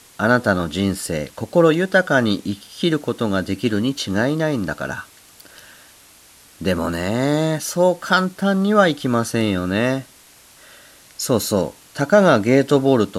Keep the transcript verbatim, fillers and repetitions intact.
あなたの人生、心豊かに生き切ることができるに違いないんだから。でもね、そう簡単にはいきませんよね。そうそう、たかがゲートボールと